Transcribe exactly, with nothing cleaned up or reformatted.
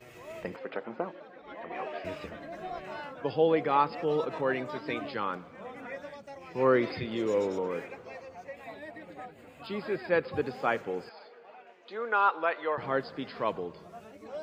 Thanks for checking us out, and we hope to see you soon. The Holy Gospel according to Saint John. Glory to you, O Lord. Jesus said to the disciples, "Do not let your hearts be troubled.